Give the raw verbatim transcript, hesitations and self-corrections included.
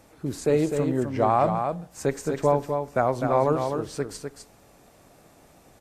who saved from your job six to twelve thousand dollars or six six